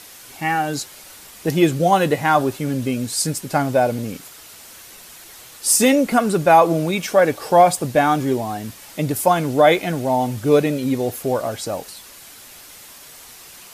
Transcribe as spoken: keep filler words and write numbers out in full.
has, that he has wanted to have with human beings since the time of Adam and Eve. Sin comes about when we try to cross the boundary line and define right and wrong, good and evil for ourselves.